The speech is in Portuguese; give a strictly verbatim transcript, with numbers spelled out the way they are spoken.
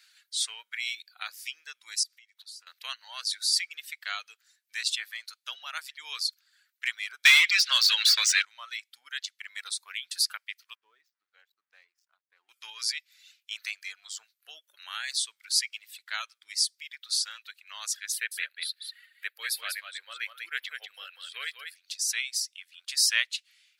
sobre a vinda do Espírito Santo a nós e o significado deste evento tão maravilhoso. Primeiro deles, nós vamos fazer uma leitura de primeira Coríntios, capítulo dois, do verso dez até o doze, e entendermos um pouco mais sobre o significado do Espírito Santo que nós recebemos. Depois, Depois faremos uma leitura de Romanos oito, vinte e seis e vinte e sete,